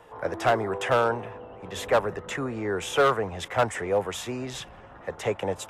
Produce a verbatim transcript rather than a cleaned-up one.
By the time he returned, he discovered that two years serving his country overseas had taken its